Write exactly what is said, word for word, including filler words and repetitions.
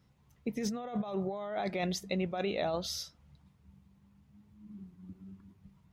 It is not about war against anybody else.